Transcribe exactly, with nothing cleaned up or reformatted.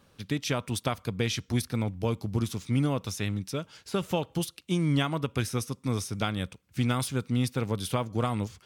чиято оставка беше поискана от Бойко Борисов миналата седмица, са в отпуск и няма да присъстват на заседанието. Финансовият министър Владислав Горанов